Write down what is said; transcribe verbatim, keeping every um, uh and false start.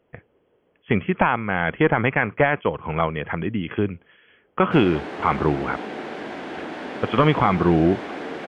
สิ่งที่ตามมาที่จะทำให้การแก้โจทย์ของเราเนี่ยทำได้ดีขึ้นก็คือความรู้ครับเราจะต้องมีความรู้